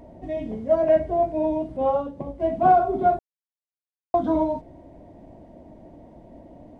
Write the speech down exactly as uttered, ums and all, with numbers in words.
Migliore tuo butto, te fa un gioco.